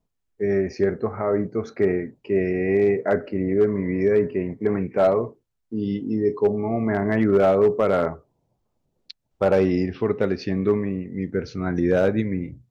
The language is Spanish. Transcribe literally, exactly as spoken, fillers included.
eh, ciertos hábitos que, que he adquirido en mi vida y que he implementado y, y de cómo me han ayudado para, para ir fortaleciendo mi, mi personalidad y mi,